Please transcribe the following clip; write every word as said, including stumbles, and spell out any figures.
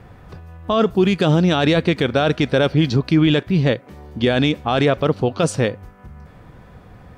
और पूरी कहानी आर्या के किरदार की तरफ ही झुकी हुई लगती है, यानी आर्या पर फोकस है।